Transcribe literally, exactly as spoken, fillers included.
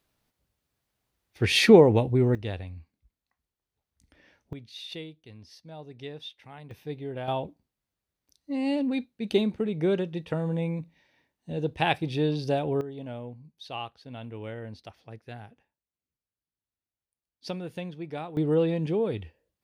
for sure what we were getting. We'd shake and smell the gifts, trying to figure it out, and we became pretty good at determining uh, the packages that were, you know, socks and underwear and stuff like that. Some of the things we got we really enjoyed.